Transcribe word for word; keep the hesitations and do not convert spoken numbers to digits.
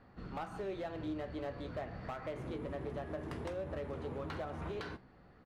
masa yang dinanti-nantikan. Pakai sikit tenaga jantan kita, try goncang-goncang sikit.